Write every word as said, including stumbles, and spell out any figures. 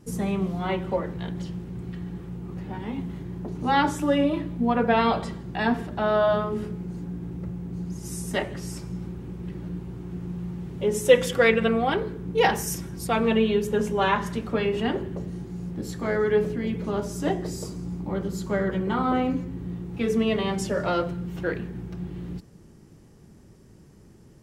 Same y coordinate. Okay. Lastly, what about f of six? Is six greater than one? Yes. So I'm going to use this last equation. The square root of three plus six, or the square root of nine, gives me an answer of three.